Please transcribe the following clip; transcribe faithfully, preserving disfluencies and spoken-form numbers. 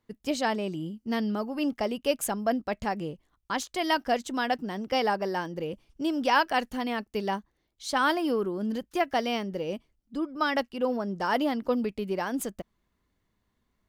ನೃತ್ಯ ಶಾಲೆಲಿ ನನ್ ಮಗುವಿನ್ ಕಲಿಕೆಗ್ ಸಂಬಂಧಪಟ್ಟ್‌ಹಾಗೆ ಅಷ್ಟೆಲ್ಲ ಖರ್ಚ್ ಮಾಡಕ್ ನನ್ಕೈಲಾಗಲ್ಲ ಅಂದ್ರೆ ನಿಮ್ಗ್‌ಯಾಕ್ ಅರ್ಥನೇ ಆಗ್ತಿಲ್ಲ?! ಶಾಲೆಯೋರು ನೃತ್ಯ ಕಲೆ ಅಂದ್ರೆ ದುಡ್ಡ್ ಮಾಡಕ್ಕಿರೋ ಒಂದ್ ದಾರಿ ಅನ್ಕೊಂಡ್ಬಿಟಿದೀರ ಅನ್ಸತ್ತೆ.